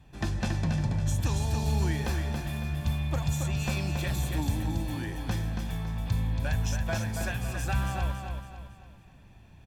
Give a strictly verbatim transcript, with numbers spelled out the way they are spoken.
Stůj, prosím tě, stůj, ten šperk jsem vzal.